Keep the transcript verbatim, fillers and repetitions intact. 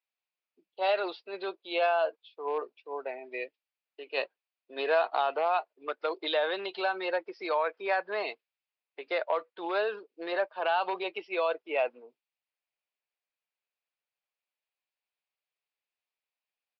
खैर उसने जो किया छोड़ छोड़ रहने दे। ठीक है। मेरा आधा मतलब इलेवन निकला मेरा किसी और की याद में। ठीक है। और ट्वेल्व मेरा खराब हो गया किसी और की याद में।